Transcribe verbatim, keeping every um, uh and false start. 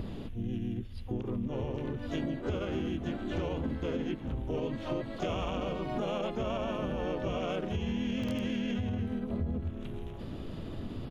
Із курносенькой девчонкой он шутя заговорил.